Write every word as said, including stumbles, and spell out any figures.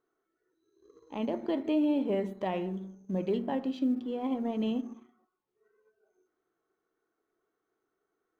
And अब करते हैं हेयर स्टाइल। मिडिल पार्टीशन किया है मैंने।